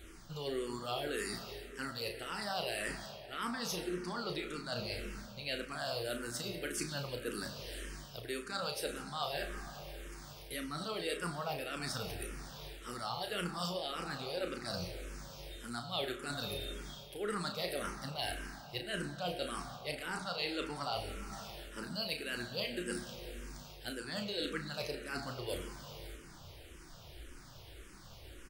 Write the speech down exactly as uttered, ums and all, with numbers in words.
அந்த ஒரு ஒரு ஆள் தன்னுடைய தாயாரை ராமேஸ்வரத்துக்கு தோளில் தூக்கிட்டு இருந்தாருங்க. நீங்கள் அதை அந்த செய்தி படிச்சிங்களா நம்ம தெரியல. அப்படி உட்கார வச்சிருந்த அம்மாவை என் மதுரை வழியாக தான் போனாங்க ராமேஸ்வரத்துக்கு. அவர் ஆஜானுமாக ஆறு அஞ்சு உயரம் இருக்காருங்க. அந்த அம்மா அப்படி உட்காந்துருக்கு. தோடு நம்ம கேட்கலாம், என்ன என்ன அது முட்டாள்தனம், என் காரணம் ரயிலில் போகலாது. அவர் என்ன நினைக்கிறாரு, வேண்டுதல். அந்த வேண்டுதல் படி நடக்கிறதுக்காக கொண்டு போகணும்.